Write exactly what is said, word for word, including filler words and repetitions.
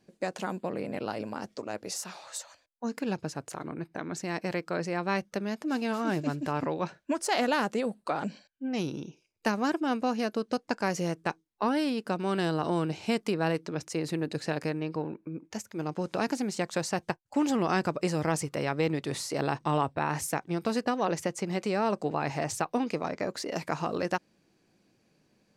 trampoliinilla ilman, että tulee pissahousuun. Oi, kylläpä sä oot saanut nyt tämmöisiä erikoisia väittämiä. Tämäkin on aivan tarua. Mutta se elää tiukkaan. Niin. Tämä varmaan pohjautuu totta kai siihen, että aika monella on heti välittömästi siinä synnytyksen jälkeen, niin kuin tästäkin meillä on puhuttu aikaisemmissa jaksoissa, että kun sulla on aika iso rasite ja venytys siellä alapäässä, niin on tosi tavallista, että siinä heti alkuvaiheessa onkin vaikeuksia ehkä hallita.